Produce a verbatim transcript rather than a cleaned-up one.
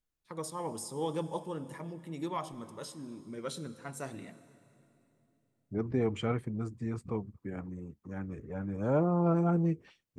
حاجه صعبه، بس هو جاب اطول امتحان ممكن يجيبه عشان ما تبقاش ال... ما يبقاش الامتحان سهل يعني. بجد مش عارف الناس دي يا اسطى، يعني يعني يعني آه يعني